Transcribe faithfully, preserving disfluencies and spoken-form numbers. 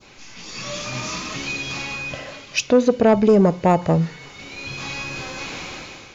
что за проблема папа